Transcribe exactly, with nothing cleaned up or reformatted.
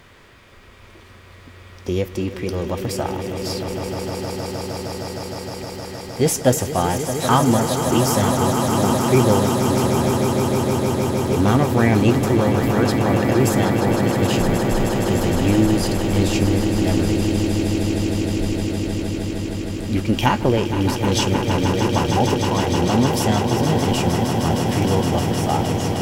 D F D preload buffer size. This specifies how much of each sample you want preloaded. The amount of RAM needed to load the first part of every sample is the used instrument memory. You can calculate used instrument memory by multiplying the number of samples in an instrument by the preload buffer size.